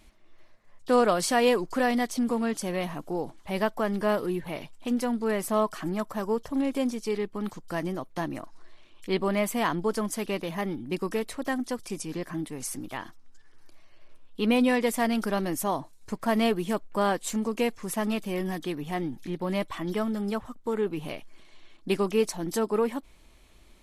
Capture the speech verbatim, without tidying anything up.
또 러시아의 우크라이나 침공을 제외하고 백악관과 의회, 행정부에서 강력하고 통일된 지지를 본 국가는 없다며 일본의 새 안보 정책에 대한 미국의 초당적 지지를 강조했습니다. 이메뉴얼 대사는 그러면서 북한의 위협과 중국의 부상에 대응하기 위한 일본의 반격 능력 확보를 위해 미국이 전적으로 협